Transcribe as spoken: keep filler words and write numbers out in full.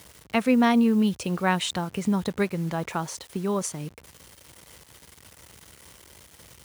Every man you meet in Graustark is not a brigand, I trust, for your sake.